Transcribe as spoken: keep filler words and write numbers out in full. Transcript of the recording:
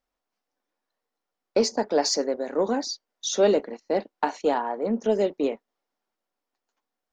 Esta clase de verrugas suele crecer hacia adentro del pie.